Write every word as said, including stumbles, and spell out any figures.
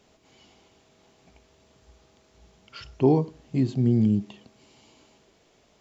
что изменить